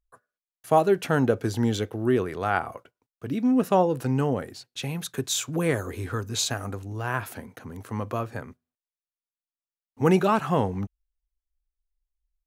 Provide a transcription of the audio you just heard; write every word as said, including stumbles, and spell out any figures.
Father turned up his music really loud, but even with all of the noise, James could swear he heard the sound of laughing coming from above him. When he got home,